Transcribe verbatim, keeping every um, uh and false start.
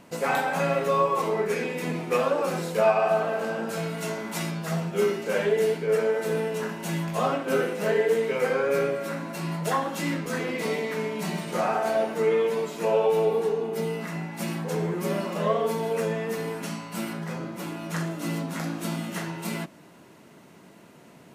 Sky, Lord, in the sky. Undertaker, Undertaker, won't you please drive real slow? Oh, you're rolling.